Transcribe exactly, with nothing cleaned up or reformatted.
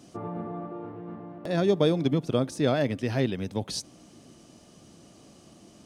Jeg har jobbet i ungdom i oppdrag siden egentlig hele mitt voksen.